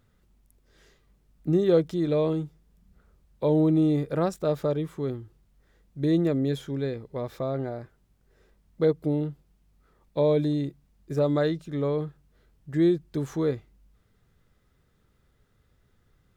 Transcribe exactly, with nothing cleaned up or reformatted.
Ni yɔki lɔi ɔwuni rastafari fuem be nyam ye sulɛ wa faŋa kpɛkun ɔli zama iki lɔ dwe tofue